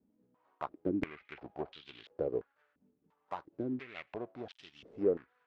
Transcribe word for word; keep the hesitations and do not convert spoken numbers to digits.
pactando los presupuestos del Estado, pactando la propia sedición